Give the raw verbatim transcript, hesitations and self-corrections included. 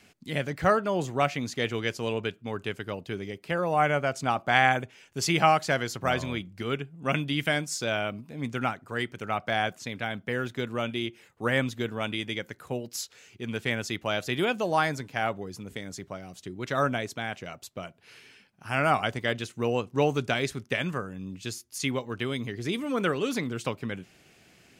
Yeah, the Cardinals' rushing schedule gets a little bit more difficult, too. They get Carolina. That's not bad. The Seahawks have a surprisingly oh. good run defense. Um, I mean, they're not great, but they're not bad at the same time. Bears, good run D. Rams, good run D. They get the Colts in the fantasy playoffs. They do have the Lions and Cowboys in the fantasy playoffs, too, which are nice matchups. But I don't know. I think I'd just roll, roll the dice with Denver and just see what we're doing here. Because even when they're losing, they're still committed.